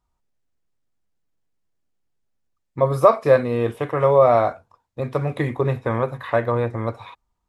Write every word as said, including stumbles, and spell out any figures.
ما بالظبط، يعني الفكرة اللي هو انت ممكن يكون اهتماماتك حاجة وهي اهتماماتها حاجة.